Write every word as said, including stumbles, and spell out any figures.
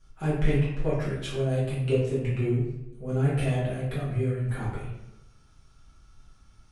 I paint portraits when I can get them to do. When I can't, I come here and copy.